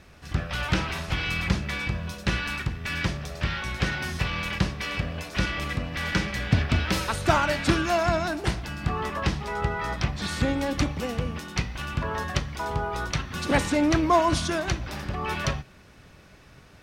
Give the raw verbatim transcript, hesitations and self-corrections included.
I started to learn to sing and to play, expressing emotion